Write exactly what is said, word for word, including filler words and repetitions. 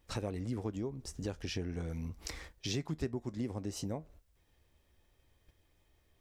à travers les livres audio, c'est-à-dire que je le, j'écoutais beaucoup de livres en dessinant.